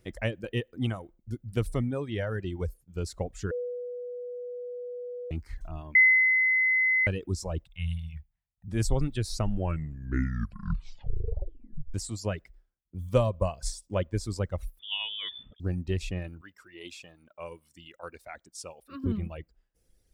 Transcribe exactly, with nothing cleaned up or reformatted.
Like, I, it, you know, the, the familiarity with the sculpture, I think, um, that it was like a, this wasn't just someone maybe, this was like the bust. Like, this was like a rendition, recreation of the artifact itself, mm-hmm. including like